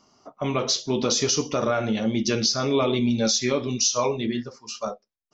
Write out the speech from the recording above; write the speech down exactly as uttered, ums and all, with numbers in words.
Amb l'explotació subterrània, mitjançant l'eliminació d'un sol nivell de fosfat.